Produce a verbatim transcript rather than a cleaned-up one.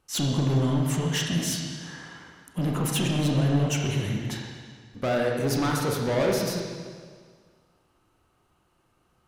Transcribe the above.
zum Gouverneur vorstehst und den Kopf zwischen diese beiden Lautsprecher hält. But his master's voice